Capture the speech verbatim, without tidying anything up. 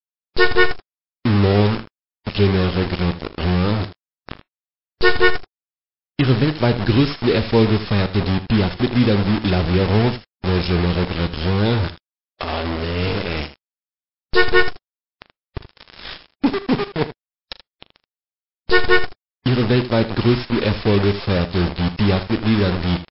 Non generell. Ihre weltweit größten Erfolge feierte die Piaf-Mitglieder wie La Violence, Non je ne regrette rien. Oh nee. Ihre weltweit größten Erfolge feierte die Piaf-Mitglieder wie